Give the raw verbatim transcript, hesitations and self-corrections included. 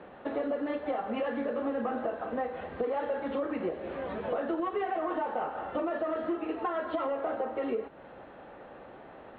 के अंदर नहीं किया, मीरा जी का तो मैंने बंद कर अपने तैयार करके छोड़ भी दिया, परंतु वो भी अगर हो जाता तो मैं समझती हूँ कि कितना अच्छा होता सबके लिए।